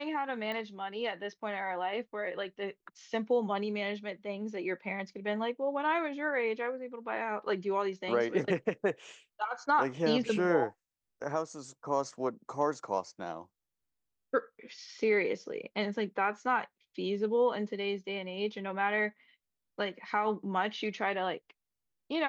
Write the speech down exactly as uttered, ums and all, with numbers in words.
how to manage money at this point in our life, where like the simple money management things that your parents could have been like, well, when I was your age, I was able to buy out, like do all these things. But it's like Right. that's not Like, yeah, I'm feasible. sure. The houses cost what cars cost now. For, seriously. And it's like that's not feasible in today's day and age. And no matter like how much you try to like, you know.